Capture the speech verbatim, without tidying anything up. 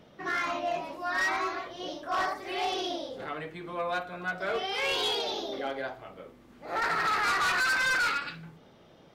Minus one equals three. So how many people are left on my boat? Three. Y'all get off my boat.